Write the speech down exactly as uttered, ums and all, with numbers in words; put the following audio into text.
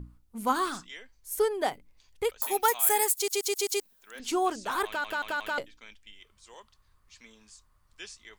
વાહ, સુંદર. તે ખૂબ જ સરસ ચિત્ર, જોરદાર કાકા કાકા.